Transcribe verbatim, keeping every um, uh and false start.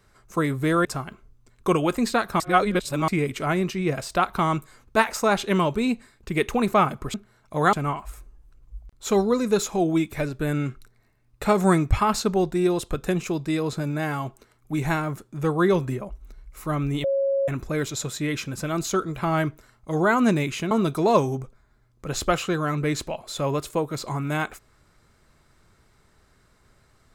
for a very time. Go to withings.com, W-I-T-H-I-N-G-S dot com backslash M L B to get twenty-five percent off. So really this whole week has been covering possible deals, potential deals, and now we have the real deal from the and Players Association. It's an uncertain time around the nation, on the globe, but especially around baseball. So let's focus on that.